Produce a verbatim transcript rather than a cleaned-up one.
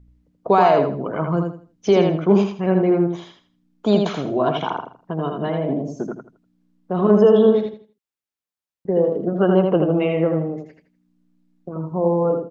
怪物，然后建筑，还有那个地图啊啥的，还蛮蛮有意思的。然后就是，对，日本那本子没扔，然后